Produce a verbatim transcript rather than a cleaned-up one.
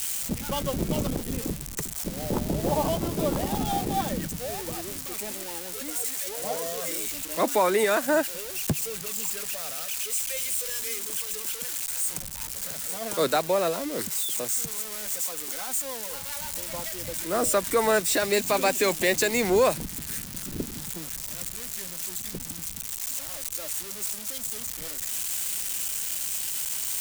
Solta, solta, meu filho. Ó, meu goleiro, vai. Ó o Paulinho, ó. O jogo inteiro parado. Esse peito de frango aí, vou fazer uma coleção. Ô, dá a bola lá, mano. Só... Quer fazer graça ou bater daqui? Não, só porque eu chamei ele pra bater o pênalti, animou. É desafio dos trinta e seis pênaltis.